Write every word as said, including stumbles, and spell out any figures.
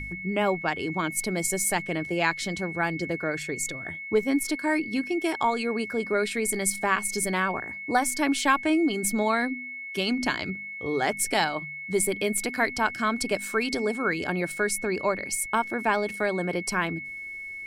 Nobody wants to miss a second of the action to run to the grocery store. With Instacart, you can get all your weekly groceries in as fast as an hour. Less time shopping means more game time. Let's go. Visit instacart dot com to get free delivery on your first three orders. Offer valid for a limited time.